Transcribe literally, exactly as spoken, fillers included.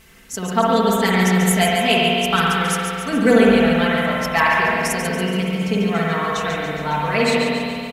So a couple of the centers have said, hey, sponsors, we really need our minor folks back here so that we can continue our knowledge sharing and collaboration.